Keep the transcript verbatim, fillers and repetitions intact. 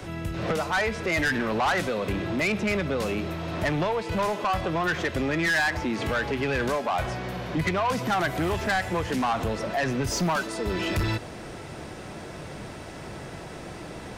For the highest standard in reliability, maintainability, and lowest total cost of ownership in linear axes for articulated robots, you can always count on Noodle-Track Motion Modules as the smart solution.